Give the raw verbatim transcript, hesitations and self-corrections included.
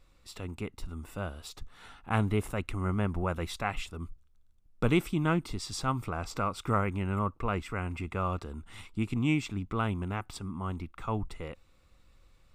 don't get to them first, and if they can remember where they stash them. But if you notice a sunflower starts growing in an odd place round your garden, you can usually blame an absent-minded cold tit.